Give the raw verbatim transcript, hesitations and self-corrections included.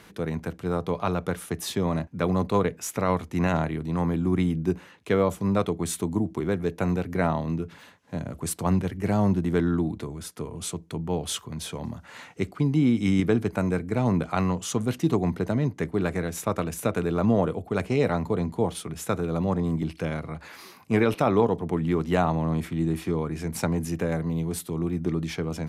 Era interpretato alla perfezione da un autore straordinario di nome Lou Reed, che aveva fondato questo gruppo, i Velvet Underground, eh, questo underground di velluto, questo sottobosco, insomma. E quindi i Velvet Underground hanno sovvertito completamente quella che era stata l'estate dell'amore, o quella che era ancora in corso l'estate dell'amore in Inghilterra. In realtà loro proprio li odiavano i figli dei fiori, senza mezzi termini, questo Lou Reed lo diceva sen-